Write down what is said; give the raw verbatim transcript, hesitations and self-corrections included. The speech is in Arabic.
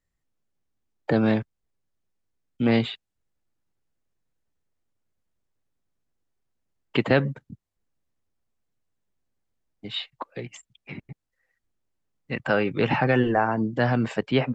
تمام. ماشي. كتاب. ماشي كويس. طيب ايه الحاجة اللي عندها مفاتيح